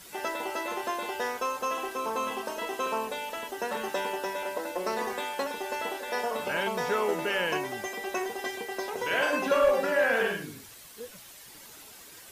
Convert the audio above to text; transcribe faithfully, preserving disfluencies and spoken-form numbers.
Banjo Bend. Banjo Bend.